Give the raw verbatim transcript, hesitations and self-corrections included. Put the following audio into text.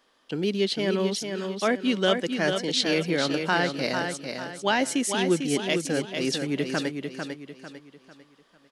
media channels, channels, or if you love the content shared here on the podcast, Y C C would be an excellent place for you to come and